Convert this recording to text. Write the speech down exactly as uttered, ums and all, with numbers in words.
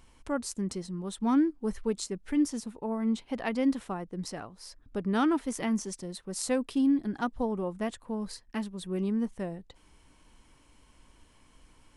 Protestantism was one with which the Princes of Orange had identified themselves, but none of his ancestors was so keen an upholder of that cause as was William the Third.